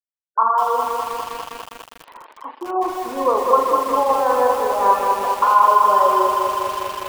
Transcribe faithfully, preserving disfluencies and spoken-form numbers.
I feel you were working harder and I was